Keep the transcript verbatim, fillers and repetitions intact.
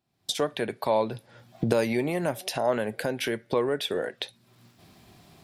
constructed called the Union of Town and Country Proletariat.